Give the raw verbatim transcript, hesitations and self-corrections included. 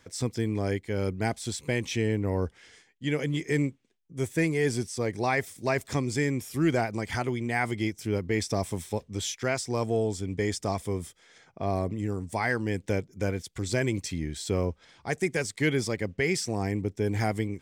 something like uh, map suspension or, you know, and you, and the thing is, it's like life, life comes in through that. And like, how do we navigate through that based off of the stress levels and based off of um, your environment that, that it's presenting to you. So I think that's good as like a baseline, but then having